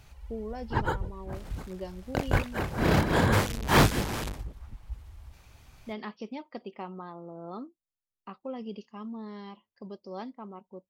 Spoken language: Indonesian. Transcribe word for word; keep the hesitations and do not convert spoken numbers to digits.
pula gimana mau ngegangguin. Dan akhirnya ketika malam, aku lagi di kamar. Kebetulan kamarku